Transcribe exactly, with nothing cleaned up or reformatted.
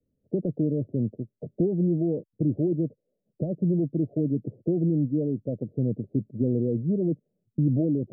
Что такое рестлинг? Кто в него приходит? Как в него приходит? Что в нем делать? Как вообще на это все дело реагировать? И более